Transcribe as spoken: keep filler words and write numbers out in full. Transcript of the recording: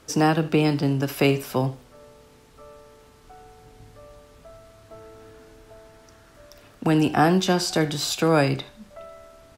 does not abandon the faithful. When the unjust are destroyed,